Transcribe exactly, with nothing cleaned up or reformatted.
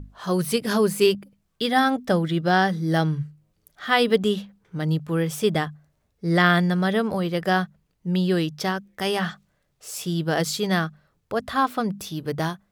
ꯍꯧꯖꯤꯛ ꯍꯧꯖꯤꯛ ꯏꯔꯥꯡ ꯇꯧꯔꯤꯕ ꯂꯝ ꯍꯥꯏꯕꯗꯤ ꯃꯅꯤꯄꯨꯔ ꯑꯁꯤꯗ ꯂꯥꯟꯅ ꯃꯔꯝ ꯑꯣꯏꯔꯒ ꯃꯤꯑꯣꯏ ꯆꯥ ꯀꯌꯥ ꯁꯤꯕ ꯑꯁꯤꯅ ꯄꯣꯠꯊꯥꯐꯝ ꯊꯤꯕꯗ